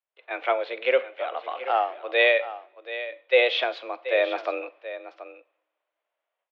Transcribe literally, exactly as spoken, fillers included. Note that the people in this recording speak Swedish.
en framgångsrik grupp i alla fall. Ja. Och, det, och det, det känns som att det är nästan, det är nästan